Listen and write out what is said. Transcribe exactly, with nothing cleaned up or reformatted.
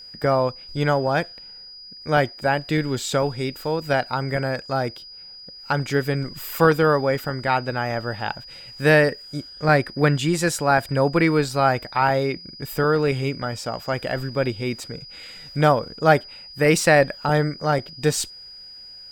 go, you know what? Like, that dude was so hateful that I'm gonna, like, I'm driven further away from God than I ever have. The, like, when Jesus left, nobody was like, I thoroughly hate myself. Like, everybody hates me. No, like, they said, I'm, like, dis-